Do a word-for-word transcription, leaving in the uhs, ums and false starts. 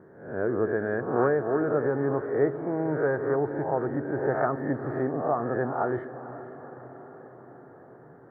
Ja, über deine neue Rolle, da werden wir noch sprechen. Bei Servus T V, da gibt es ja ganz viel zu sehen, unter anderem alle